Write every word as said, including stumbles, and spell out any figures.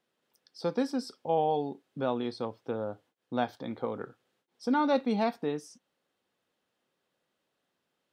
So this is all values of the left encoder. So now that we have this,